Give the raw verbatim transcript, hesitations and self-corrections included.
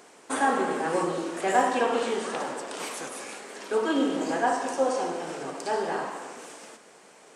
さん部に和み、打楽器ろくじゅっさん、ろくにんの打楽器奏者のためのジャグラー。